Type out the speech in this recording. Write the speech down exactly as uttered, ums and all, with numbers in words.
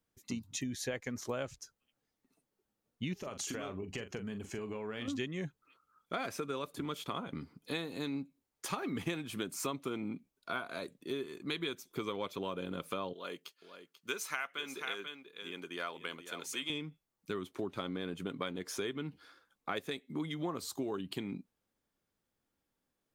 fifty-two seconds left. You thought That's Stroud would get them into field goal range, didn't you? I said they left too much time. And, and time management's something... I, I, it, maybe it's because I watch a lot of N F L. Like, like this happened, this happened at, at the end of the Alabama-Tennessee game. There was poor time management by Nick Saban. I think, well, you want to score, you can